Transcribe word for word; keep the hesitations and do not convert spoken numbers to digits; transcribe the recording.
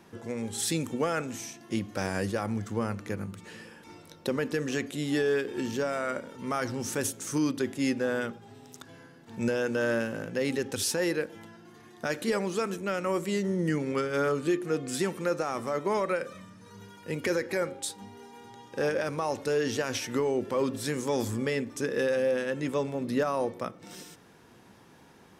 Com cinco anos, e pá, já há muito ano, caramba. Também temos aqui já mais um fast food aqui na, na, na, na Ilha Terceira. Aqui há uns anos não, não havia nenhum, diziam que nadava, agora em cada canto a, a malta já chegou para o desenvolvimento a, a nível mundial. Pá.